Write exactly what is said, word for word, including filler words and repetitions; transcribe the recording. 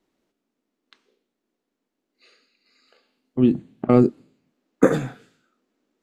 Oui. Alors,